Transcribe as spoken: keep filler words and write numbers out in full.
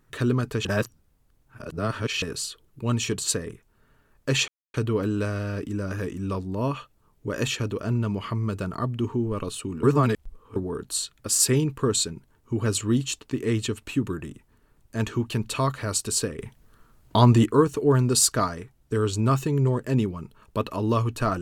كلمة الشهادة هذا الشيء. One should say أشهد أن لا إله إلا الله وأشهد أن محمدا عبده ورسوله. Her words, a sane person who has reached the age of puberty and who can talk has to say, on the earth or in the sky, there is nothing nor anyone but Allah Ta'ala,